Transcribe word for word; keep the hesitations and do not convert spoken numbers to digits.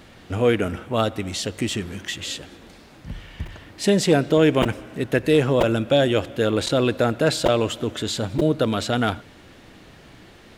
hoidon vaativissa kysymyksissä. Sen sijaan toivon, että T H L:n pääjohtajalle sallitaan tässä alustuksessa muutama sana